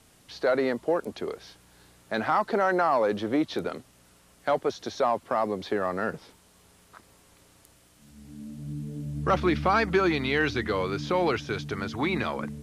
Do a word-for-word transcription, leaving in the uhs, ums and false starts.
study important to us? And how can our knowledge of each of them help us to solve problems here on Earth? Roughly five billion years ago, the solar system as we know it